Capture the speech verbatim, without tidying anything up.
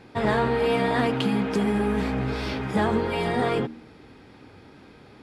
Love me like you do. Love me like